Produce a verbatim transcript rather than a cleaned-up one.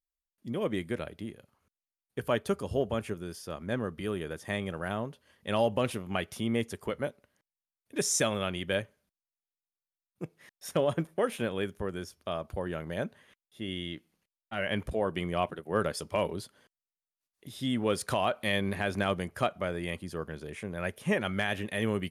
You know what'd be a good idea? If I took a whole bunch of this uh, memorabilia that's hanging around and all a bunch of my teammates' equipment and just selling it on eBay. So unfortunately for this uh, poor young man, he, uh, and poor being the operative word, I suppose, he was caught and has now been cut by the Yankees organization. And I can't imagine anyone would be